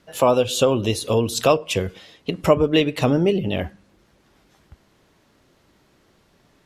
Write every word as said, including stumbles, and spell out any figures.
If father sold this old sculpture, he'd probably become a millionaire.